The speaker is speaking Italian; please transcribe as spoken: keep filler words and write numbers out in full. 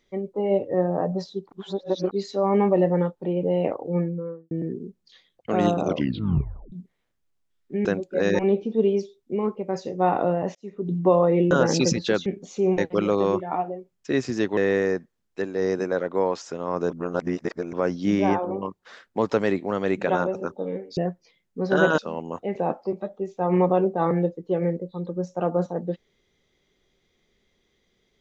eh, adesso i posti ci sono, volevano aprire un, um, Un'unità uh, turismo. no, Sen- che eh, un uniturismo che faceva uh, seafood boil, ah, sì, sì, penso, certo. sì, un È evento quello. virale. Sì, sì, sì, quelle delle, delle aragoste, no? Del brunadì, del Bravo, vaglino, molto ameri- bravo, un'americanata. esattamente. Non so Ah, perché. insomma. Esatto, infatti stavamo valutando effettivamente quanto questa roba sarebbe